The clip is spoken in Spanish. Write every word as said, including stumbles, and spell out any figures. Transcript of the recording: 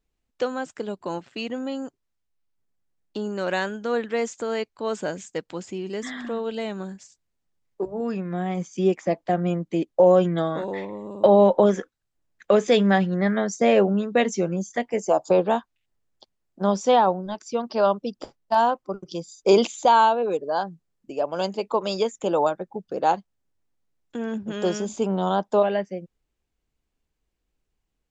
Síntomas que lo confirmen, ignorando el resto de cosas, de posibles problemas. Uy, mae, sí, exactamente. Hoy no. O, O, o, o se imagina, no sé, un inversionista que se aferra, no sé, a una acción que va en picada porque s- él sabe, ¿verdad? Digámoslo entre comillas, que lo va a recuperar. Entonces ujú, se ignora todas las señales.